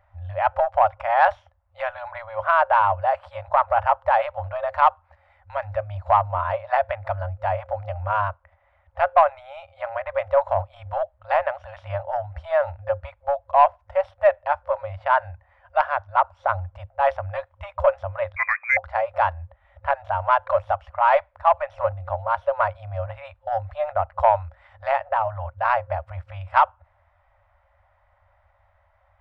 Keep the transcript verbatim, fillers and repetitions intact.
หรือ Apple Podcast อย่าลืมรีวิวห้าดาวและเขียนความประทับใจให้ผมด้วยนะครับมันจะมีความหมายและเป็นกำลังใจให้ผมอย่างมากถ้าตอนนี้ยังไม่ได้เป็นเจ้าของอีบุ๊กและหนังสือเสียงโอมเพียง The Big Book of Tested Affirmation รหัสลับสั่งจิตใต้สำนึกที่คนสำเร็จใช้กันท่านสามารถกด Subscribe เข้าเป็นส่วนหนึ่งของ Mastermind Email ได้ที่ โอมเพียง ดอท คอม และดาวน์โหลดได้แบบฟรีๆครับ